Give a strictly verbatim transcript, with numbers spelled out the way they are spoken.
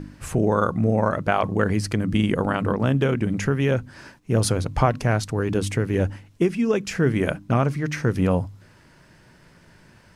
for more about where he's going to be around Orlando doing trivia. He also has a podcast where he does trivia. If you like trivia, not if you're trivial,